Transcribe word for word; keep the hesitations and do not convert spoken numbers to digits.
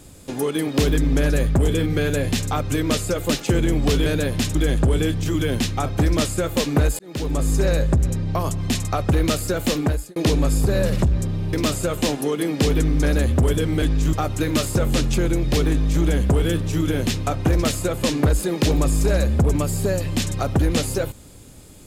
Rolling with it, minute, with it, minute. I blame myself for kidding with it, minute. With it, Juden. I blame myself for messing with myself. Uh, I blame myself for messing with myself. Blame myself for rolling with it, minute, with it, minute. I blame myself for kidding with it, Juden. With it, Juden. I blame myself for messing with myself, with myself. I blame myself.